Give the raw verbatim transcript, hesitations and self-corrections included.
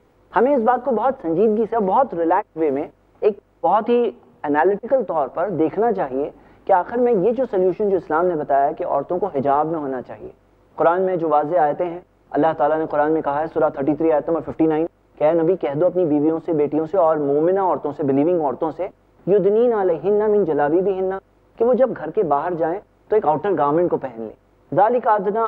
हमें इस बात को बहुत संजीदगी से, बहुत रिलैक्स वे में, एक बहुत ही एनालिटिकल तौर पर देखना चाहिए कि आखिर में ये जो सोल्यूशन जो इस्लाम ने बताया है कि औरतों को हिजाब में होना चाहिए। कुरान में जो वाज़े आयतें हैं, अल्लाह ताला ने कुरान में कहा है सूरह तैंतीस आयत नंबर उनसठ, क्या नबी कह दो अपनी बीवियों से, बेटियों से और मोमिना औरतों से, बिलीविंग औरतों से, युदनीन अलैहिन्ना मिन जलाबिबिहिन्ना, कि वो जब घर के बाहर जाएं तो एक आउटर गारमेंट को पहन लें। ज़ालिका अदना